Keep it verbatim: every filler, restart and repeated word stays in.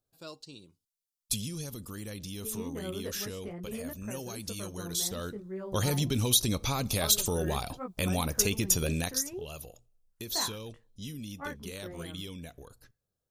F L team. Do you have a great idea for a radio show, but have no idea where to start? Or have you been hosting a podcast for a while and want to take it to the next level? If so, you need the Gab Radio Network.